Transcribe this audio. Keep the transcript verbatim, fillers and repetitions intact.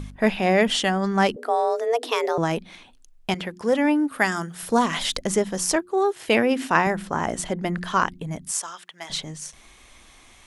Her hair shone like gold in the candlelight, and her glittering crown flashed as if a circle of fairy fireflies had been caught in its soft meshes.